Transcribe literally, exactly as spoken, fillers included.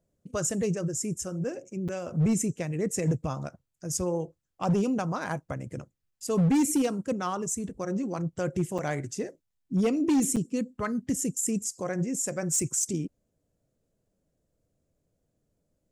percentage of the seats வந்து இந்த B C candidates எடுப்பாங்க. ஸோ அதையும் நம்ம ஆட் பண்ணிக்கணும். ஸோ B C M-க்கு நாலு சீட் குறைஞ்சி ஒன் தேர்ட்டி ஃபோர் ஆயிடுச்சு. M B C-க்கு twenty six seeds குறைஞ்சி செவன் சிக்ஸ்டி.